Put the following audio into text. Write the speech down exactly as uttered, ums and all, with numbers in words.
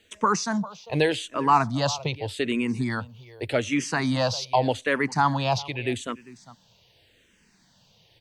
person, and there's a lot of yes people sitting in here because you say yes almost every time we ask you to do something.